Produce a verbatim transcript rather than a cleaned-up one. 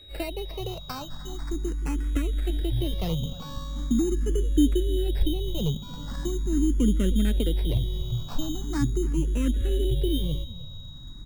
তবে ছেড়ে আইসিএস শুধু একটাই ক্ষেত্রে ফেল করেনি। দীর্ঘদিন টিচিং নিয়ে ছিলেন বলেই স্কুল তৈরির পরিকল্পনা করেছিলেন। ছেলে নাতি ও অর্ধাঙ্গিনীকে নিয়ে